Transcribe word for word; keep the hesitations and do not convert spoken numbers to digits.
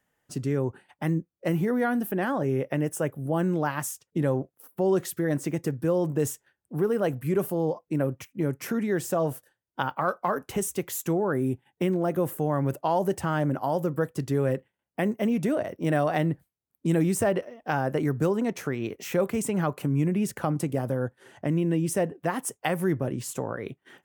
to do. And and here we are in the finale, and it's like one last, you know, full experience to get to build this really like beautiful, you know, tr- you know, true to yourself, uh, art artistic story in Lego form with all the time and all the brick to do it. And and you do it, you know, and you know, you said uh, that you're building a tree, showcasing how communities come together. And, you know, you said that's everybody's story.